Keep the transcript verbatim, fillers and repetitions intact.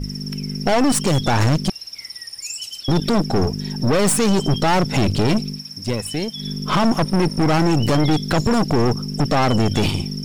पौलुस कहता है कि भूतों को वैसे ही उतार फेंके जैसे हम अपने पुराने गंदे कपड़ों को उतार देते हैं।